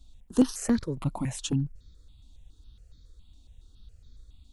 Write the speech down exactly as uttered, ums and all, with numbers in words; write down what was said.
This settled the question.